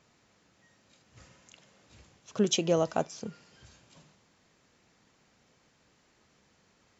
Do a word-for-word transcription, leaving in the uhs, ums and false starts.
включи геолокацию